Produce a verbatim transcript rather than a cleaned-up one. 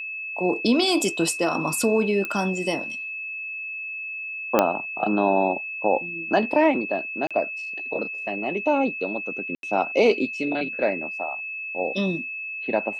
こう、イメージとしては、まあそういう感じだよね。ほら、あのーこう、うんなりたいみたいな、なんか、ちっちゃい頃ってさ、なりたいって思った時にさ、絵一枚くらいのさ、こう、うん。平たす